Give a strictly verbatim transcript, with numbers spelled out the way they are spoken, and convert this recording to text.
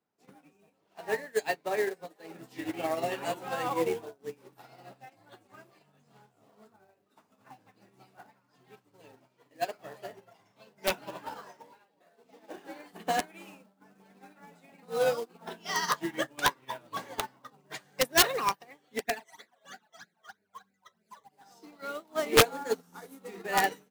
I thought you were, I thought you were just saying Judy Garland. That's what you didn't believe. Is that a person? No. Judy. Blue. Yeah. Judy Blue, yeah. Is that an author? Yeah. She wrote like, she wrote like a stupid ass